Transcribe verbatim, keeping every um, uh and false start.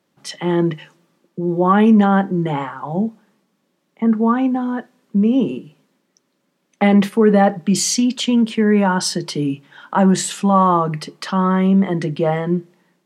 And why not now? And why not me? And for that beseeching curiosity, I was flogged time and again